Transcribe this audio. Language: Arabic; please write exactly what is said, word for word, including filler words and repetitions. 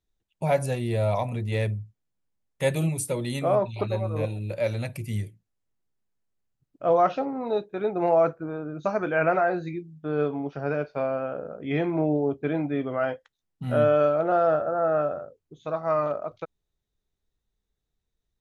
واحد زي عمرو دياب. كانوا دول المستولين اه كل على ال- مرة. الاعلانات كتير. او عشان الترند، ما هو صاحب الاعلان عايز يجيب مشاهدات، فيهمه ترند يبقى معاه. امم. آه، انا انا الصراحه اكتر